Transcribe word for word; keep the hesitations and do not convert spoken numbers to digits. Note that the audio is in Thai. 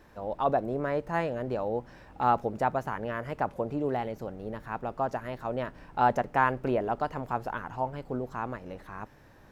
เดี๋ยวเอาแบบนี้ไหมถ้าอย่างนั้นเดี๋ยวผมจะประสานงานให้กับคนที่ดูแลในส่วนนี้นะครับแล้วก็จะให้เขาเนี่ยจัดการเปลี่ยนแล้วก็ทำความสะอาดห้องให้คุณลูกค้าใหม่เลยครับ